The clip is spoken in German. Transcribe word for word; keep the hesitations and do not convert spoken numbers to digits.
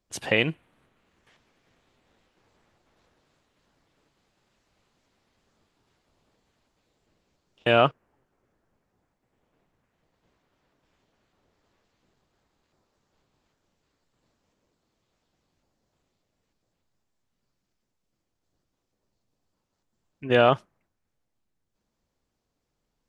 Spain? Ja. Ja.